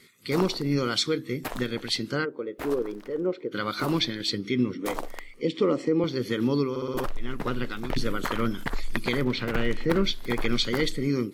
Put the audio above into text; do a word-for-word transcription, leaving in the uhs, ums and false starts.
que hemos tenido la suerte de representar al colectivo de internos que trabajamos en el Sentir-nos bé. Esto lo hacemos desde el módulo penal Cuatro Caminos de Barcelona y queremos agradeceros el que nos hayáis tenido en